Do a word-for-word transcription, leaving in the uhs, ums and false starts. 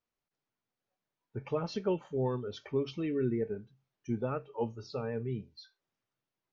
The classical form is closely related to that of the Siamese.